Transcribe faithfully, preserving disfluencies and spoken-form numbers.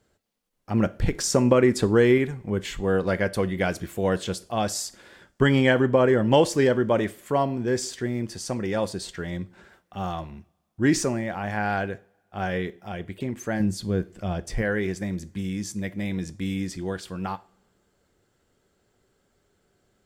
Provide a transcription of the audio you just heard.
I'm going to pick somebody to raid, which we're, like I told you guys before, it's just us bringing everybody or mostly everybody from this stream to somebody else's stream. Um, recently I had, I, I became friends with uh, Terry. His name's Bees. Nickname is Bees. He works for Not